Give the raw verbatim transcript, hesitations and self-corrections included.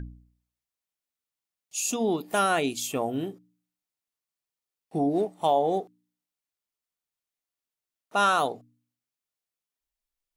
树袋熊、虎猴、豹、